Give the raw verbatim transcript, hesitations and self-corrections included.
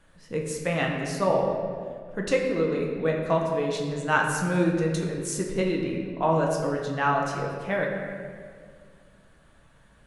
expand the soul, particularly when cultivation has not smoothed into insipidity all its originality of character.